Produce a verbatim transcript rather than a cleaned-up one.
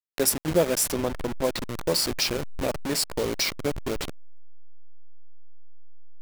dessen Überreste man vom heutigen Košice nach Miskolc überführte.